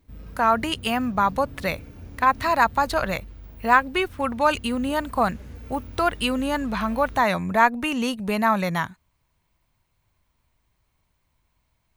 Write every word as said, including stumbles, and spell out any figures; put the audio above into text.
ᱠᱟᱹᱣᱰᱤ ᱮᱢ ᱵᱟᱵᱚᱫ ᱨᱮ ᱠᱟᱛᱷᱟ ᱨᱟᱯᱟᱪᱟᱜ ᱨᱮ ᱨᱟᱜᱽᱵᱤ ᱯᱷᱩᱴᱵᱚᱞ ᱤᱭᱩᱱᱤᱭᱚᱱ ᱠᱷᱚᱱ ᱩᱛᱛᱚᱨ ᱤᱭᱩᱱᱤᱭᱚᱱ ᱵᱷᱟᱸᱜᱚᱲ ᱛᱟᱭᱚᱢ ᱨᱟᱜᱽᱵᱤ ᱞᱤᱜᱽ ᱵᱮᱱᱟᱣ ᱞᱮᱱᱟ ᱾